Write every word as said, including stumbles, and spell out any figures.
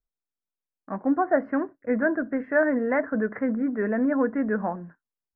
En compensation, il donne au pêcheur une lettre de crédit de l'amirauté de Horn.